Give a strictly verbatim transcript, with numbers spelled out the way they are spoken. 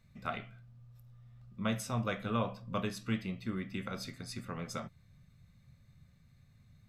type. Might sound like a lot, but it's pretty intuitive, as you can see from example.